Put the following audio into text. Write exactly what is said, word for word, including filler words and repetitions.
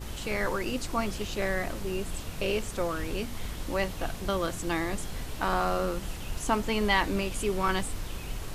share, we're each going to share at least a story with the listeners of something that makes you want to